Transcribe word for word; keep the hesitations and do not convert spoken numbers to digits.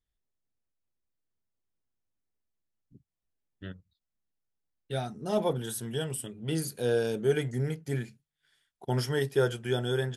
Hı. Ya ne yapabilirsin biliyor musun? Biz e, böyle günlük dil konuşma ihtiyacı duyan öğrenciler